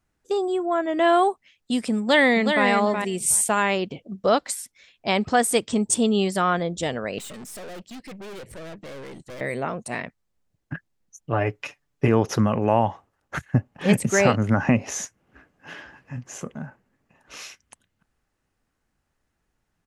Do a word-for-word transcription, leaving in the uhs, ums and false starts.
anything you want to know, you can learn, learn by all by, of these by. side books. And plus it continues on in generations. So like you could read it for a very, very long time. It's like the ultimate law. It's great. It sounds nice. It's, uh...